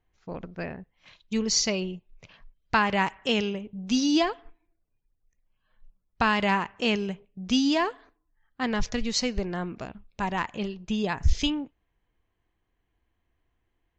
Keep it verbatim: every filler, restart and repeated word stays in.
for the, you'll say, para el día, para el día, and after you say the number, para el día cinco.